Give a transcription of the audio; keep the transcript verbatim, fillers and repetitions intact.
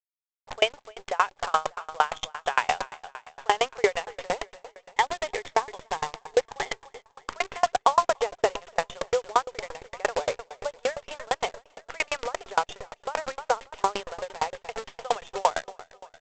Quince dot com slash style. Planning for your next trip? Elevate your travel style with Quince. Quince has all the jet-setting essentials you'll want for your next getaway, like European linen, premium luggage options, buttery soft Italian leather bags, and so much more.